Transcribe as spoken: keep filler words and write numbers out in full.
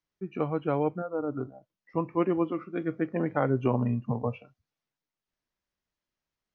خیلی جاها جواب نداره بدن، چون طوری بزرگ شده که فکر نمی‌کرده جامعه اینطور باشه.